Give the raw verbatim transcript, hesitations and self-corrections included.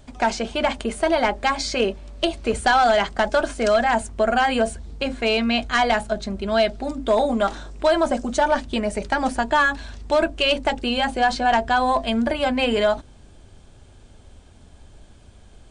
callejeras que sale a la calle este sábado a las catorce horas por Radios F M Alas ochenta y nueve punto uno. Podemos escucharlas quienes estamos acá porque esta actividad se va a llevar a cabo en Río Negro.